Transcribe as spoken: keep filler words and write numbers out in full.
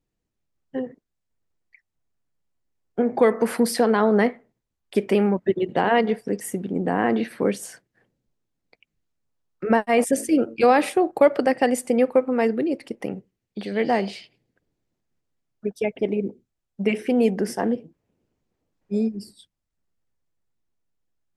Um corpo funcional, né? Que tem mobilidade, flexibilidade e força. Mas, assim, eu acho o corpo da calistenia o corpo mais bonito que tem. De verdade. Porque é aquele definido, sabe? Isso.